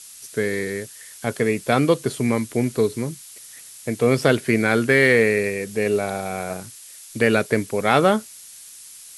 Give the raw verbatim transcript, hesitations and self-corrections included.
este, acreditando, te suman puntos, ¿no? Entonces al final de, de la, de la temporada,